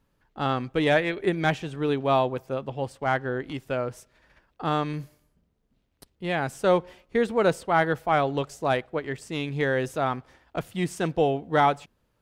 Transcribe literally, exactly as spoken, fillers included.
Um, but yeah, it, it meshes really well with the, the whole Swagger ethos. Um, yeah, so here's what a Swagger file looks like. What you're seeing here is um, a few simple routes.